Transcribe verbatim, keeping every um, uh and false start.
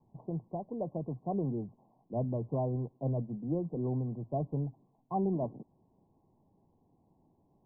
a spectacular set of challenges led by Shwarin Energy B H looming recession and industry.